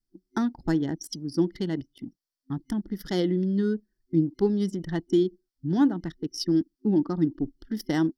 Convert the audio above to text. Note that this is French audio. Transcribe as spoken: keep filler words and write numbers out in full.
incroyable si vous ancrez l'habitude. Un teint plus frais et lumineux, une peau mieux hydratée, moins d'imperfections ou encore une peau plus ferme